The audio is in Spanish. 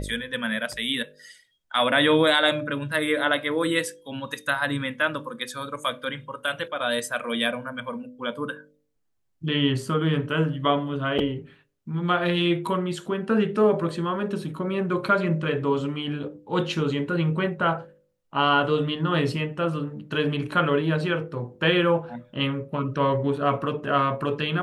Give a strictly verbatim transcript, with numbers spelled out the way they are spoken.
repeticiones de manera seguida. Ahora yo a la pregunta a la que voy es cómo te estás alimentando, porque ese es otro factor importante para desarrollar una mejor musculatura. Listo, Luis, entonces vamos ahí. Ma- eh, con mis cuentas y todo, aproximadamente estoy comiendo casi entre dos mil ochocientos cincuenta a dos mil novecientos, dos- tres mil calorías, ¿cierto? Pero en cuanto a, gus- a prote- a proteína,